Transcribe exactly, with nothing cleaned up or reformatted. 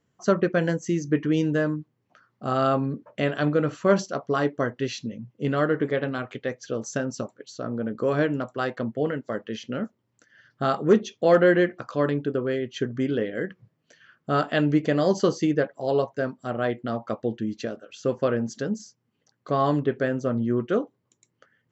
of dependencies between them, um, and I'm going to first apply partitioning in order to get an architectural sense of it. So I'm going to go ahead and apply component partitioner, uh, which ordered it according to the way it should be layered. Uh, and we can also see that all of them are right now coupled to each other. So for instance, com depends on util,